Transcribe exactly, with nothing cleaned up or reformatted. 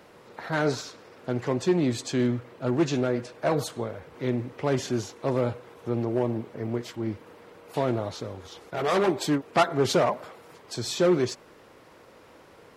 has and continues to originate elsewhere in places other than the one in which we find ourselves. And I want to back this up to show this.